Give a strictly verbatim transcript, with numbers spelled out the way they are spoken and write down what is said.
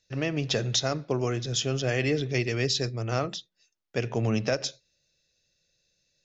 terme mitjançant polvoritzacions aèries gairebé setmanals per comunitats.